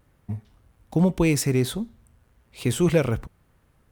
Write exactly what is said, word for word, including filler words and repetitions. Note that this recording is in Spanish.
¿Cómo puede ser eso? Jesús le respondió: